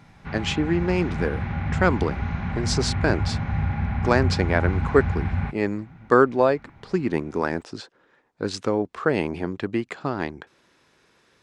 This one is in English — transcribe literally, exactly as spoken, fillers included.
and she remained there, trembling, in suspense, glancing at him quickly, in bird-like, pleading glances, as though praying him to be kind.